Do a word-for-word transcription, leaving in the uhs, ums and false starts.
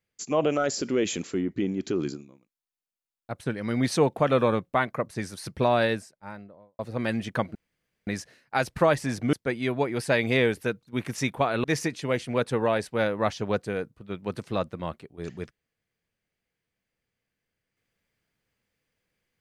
it's not a nice situation for European utilities at the moment. Absolutely. I mean, we saw quite a lot of bankruptcies of suppliers and of some energy companies as prices move. But you, what you're saying here is that we could see quite a lot. This situation were to arise where Russia were to were to flood the market with. with